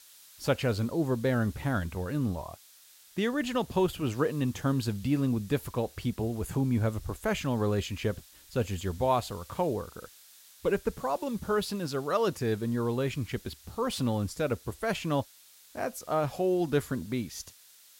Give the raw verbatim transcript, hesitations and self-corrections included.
such as an overbearing parent or in-law. The original post was written in terms of dealing with difficult people with whom you have a professional relationship, such as your boss or a coworker. But if the problem person is a relative and your relationship is personal instead of professional, that's a whole different beast.